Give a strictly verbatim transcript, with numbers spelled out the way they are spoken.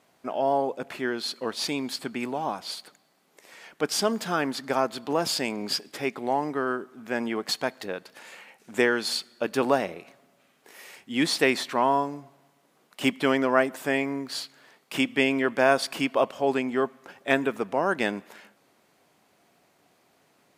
and all appears or seems to be lost. But sometimes God's blessings take longer than you expected. There's a delay. You stay strong, keep doing the right things, keep being your best, keep upholding your end of the bargain.